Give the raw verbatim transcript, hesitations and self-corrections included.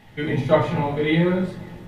do instructional videos,